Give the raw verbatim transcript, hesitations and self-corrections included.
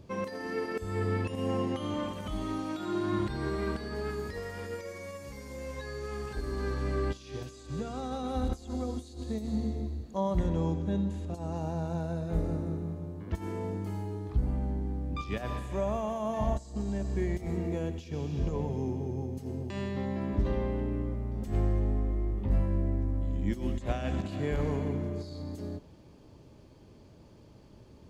Chestnuts roasting on an open fire, Jack Frost nipping at your nose, Yuletide carols